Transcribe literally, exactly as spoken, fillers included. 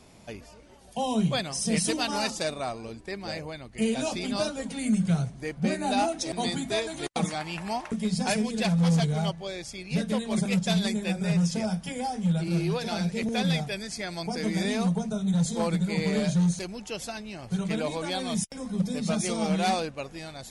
Hoy bueno, el tema no es cerrarlo, el tema claro. es bueno que el, el casino hospital de clínica dependa noches, hospital de del organismo. Hay muchas cosas que uno puede decir. ¿Y esto por qué está en la intendencia? Y bueno, está en la intendencia de Montevideo porque hace muchos años que los gobiernos del Partido Colorado y del Partido Nacional